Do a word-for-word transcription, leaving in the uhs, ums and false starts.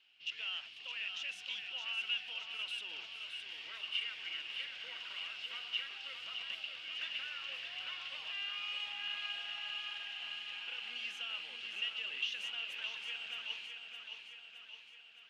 To je český pohár ve Fourcrossu. World champion Dick Fourcross from Czech Republic. První závod v neděli šestnáctého května.